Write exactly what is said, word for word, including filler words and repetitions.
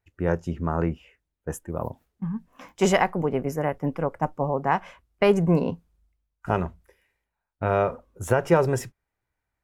piatich malých festivalov. Uh-huh. Čiže ako bude vyzerať tento rok tá Pohoda? päť dní. Áno. Uh, zatiaľ sme si